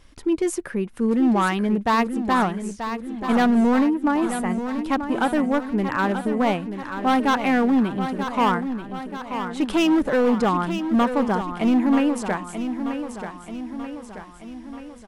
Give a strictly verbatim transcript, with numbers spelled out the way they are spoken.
me to secrete food and wine in the bags of ballast, and on the morning of my ascent I kept the other workmen out of the way while I got Arowhena into the car. She came with early dawn, muffled up and in her maid's dress.